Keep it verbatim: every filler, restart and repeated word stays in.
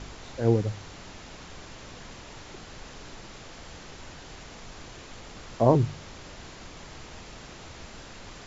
هو ده. اه